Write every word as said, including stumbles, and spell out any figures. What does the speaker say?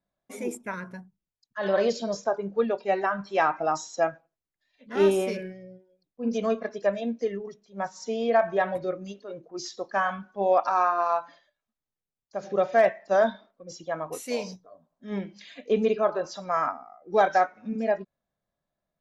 sei stata? Allora, io sono stata in quello che è l'Anti-Atlas Ah, e sì. mh, quindi noi praticamente l'ultima sera abbiamo dormito in questo campo a Tafurafet, come si chiama quel Sì. posto? Mm. E mi ricordo, insomma, guarda, meraviglioso.